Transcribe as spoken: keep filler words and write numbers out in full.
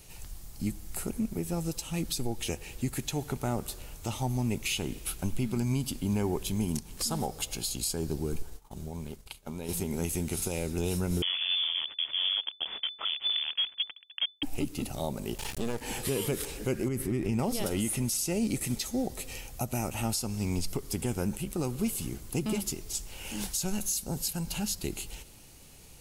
You couldn't with other types of orchestra. You could talk about the harmonic shape, and people immediately know what you mean. Some orchestras, you say the word harmonic, and they think they think of their, they remember hated harmony, you know. But but with, in Oslo, yes. you can say, you can talk about how something is put together, and people are with you. They mm. get it. Mm. So that's that's fantastic.